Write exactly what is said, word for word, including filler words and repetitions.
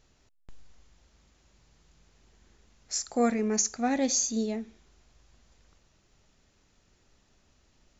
скорый москва россия